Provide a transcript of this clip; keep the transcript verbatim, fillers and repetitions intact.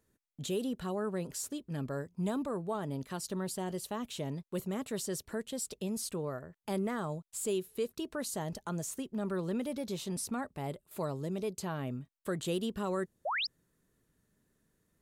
J D Power ranks Sleep Number number one in customer satisfaction with mattresses purchased in-store. And now, save fifty percent on the Sleep Number Limited Edition Smart Bed for a limited time. For J D Power...